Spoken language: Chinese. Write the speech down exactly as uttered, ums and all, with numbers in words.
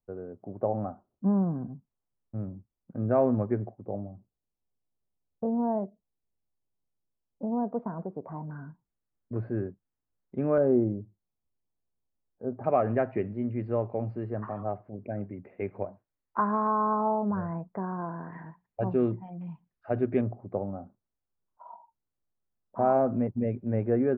的股东啊。嗯嗯，你知道为什么变股东吗？因为因为不想要自己开吗？不是，因为呃他把人家卷进去之后，公司先帮他负担一笔赔款。Oh my god！ 他就 okay. 他就变股东了。他每每每个月